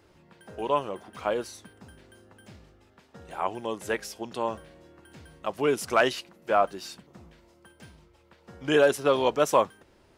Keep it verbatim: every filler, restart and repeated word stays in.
Oder? Ja, Kukais. Ja, hundertsechs runter. Obwohl, ist gleichwertig. Ne, da ist er sogar besser.